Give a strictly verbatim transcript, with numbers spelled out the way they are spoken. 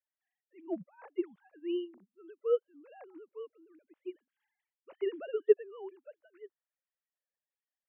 Tengo un patio, un jardín, donde puedo sembrar, donde puedo poner una piscina. Mas sin embargo, sí tengo un apartamento.